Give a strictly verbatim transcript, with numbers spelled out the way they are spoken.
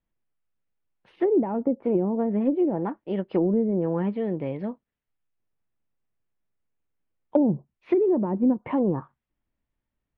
쓰리 나올 때쯤 영화관에서 해주려나? 이렇게 오래된 영화 해주는 데에서? 어, 쓰리가 마지막 편이야.